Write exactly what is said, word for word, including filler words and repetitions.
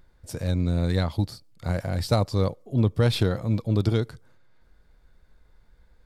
En uh, ja, goed, hij, hij staat uh, onder pressure, onder druk.